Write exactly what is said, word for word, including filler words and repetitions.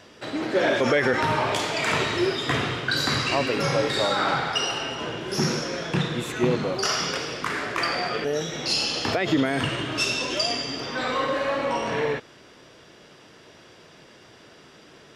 Okay. Go Baker. I don't think he plays hard now. He's skilled though. Thank you, man.